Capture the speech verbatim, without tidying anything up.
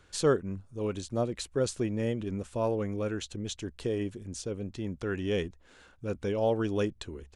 certain, though it is not expressly named in the following letters to Mister Cave in seventeen thirty-eight, that they all relate to it.